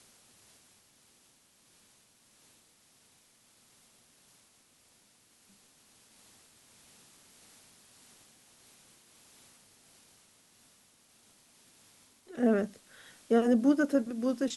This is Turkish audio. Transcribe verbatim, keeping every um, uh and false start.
Evet. Yani burada tabii burada